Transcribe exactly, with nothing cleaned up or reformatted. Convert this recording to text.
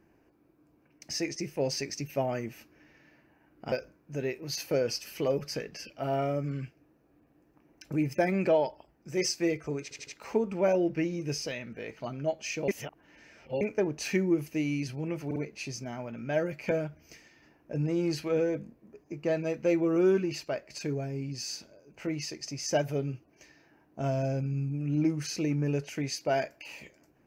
sixty-four sixty-five uh, that it was first floated. Um, we've then got this vehicle, which could well be the same vehicle. I'm not sure. I think there were two of these, one of which is now in America. And these were, again, they, they were early spec two A's, pre sixty-seven, um, loosely military spec.